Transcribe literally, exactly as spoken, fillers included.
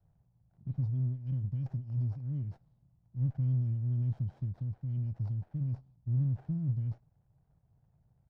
Because when you're at our best in all these areas, our family, our relationships, our finances, our fitness, we're going to feel our best